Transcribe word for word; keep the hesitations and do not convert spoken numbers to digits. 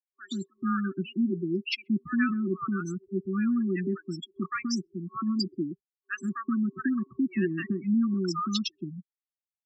As far as eatables, he poured out a product with lower indifference to price and quantity, as from a cornucopia that knew no exhaustion.